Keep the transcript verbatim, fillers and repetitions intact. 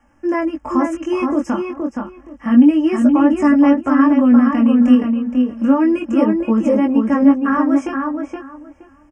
आम्दानी खस्किएको छ। हामीले यस अडचानलाई पार गर्नका निम्ति रणनीतिहरू खोजेर निकाल्न आवश्यक